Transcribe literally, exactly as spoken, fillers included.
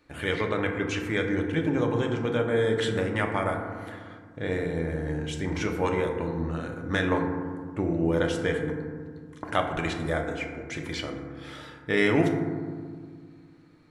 χρειαζόταν πλειοψηφία δύο τρίτων και το αποτέλεσμα ήταν εξήντα εννέα παρά ε, στην ψηφοφορία των μελών του ερασιτέχνη. Κάπου τρεις χιλιάδες που ψηφίσαν. Ε,